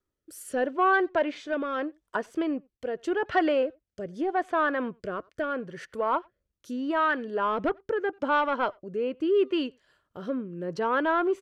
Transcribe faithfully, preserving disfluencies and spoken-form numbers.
सर्वान् परिश्रमान् अस्मिन् प्रचुरफले पर्यवसानं प्राप्तान् दृष्ट्वा कियान् लाभप्रदभावः उदेति इति अहं न जानामि।